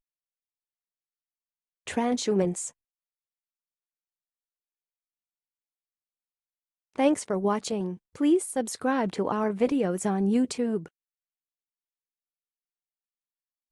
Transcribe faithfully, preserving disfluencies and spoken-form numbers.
Transhumance. Thanks for watching. Please subscribe to our videos on YouTube.